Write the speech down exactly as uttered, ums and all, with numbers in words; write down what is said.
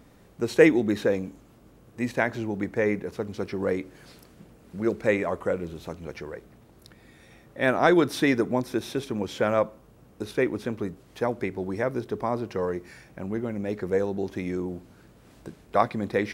The state will be saying, these taxes will be paid at such and such a rate. We'll pay our creditors at such and such a rate. And I would see that once this system was set up, the state would simply tell people, we have this depository and we're going to make available to you the documentation